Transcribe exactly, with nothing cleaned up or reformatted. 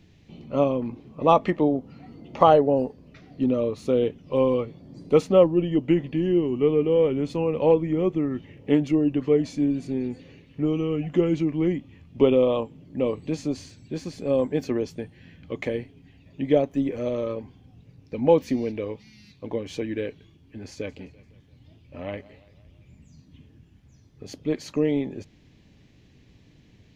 Um, a lot of people probably won't, you know, say, uh, that's not really a big deal, la la la, it's on all the other Android devices, and la la, you guys are late. But uh, no, this is this is um, interesting. Okay, you got the uh, the multi-window. I'm going to show you that in a second. All right, the split screen is